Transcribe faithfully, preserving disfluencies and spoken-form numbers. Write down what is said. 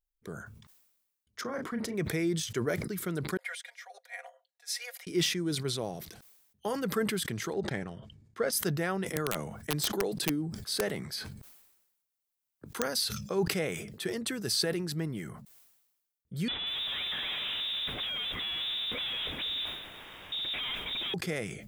Try printing a page directly from the printer's control panel to see if the issue is resolved. On the printer's control panel, press the down arrow and scroll to Settings. Press OK to enter the Settings menu. You OK.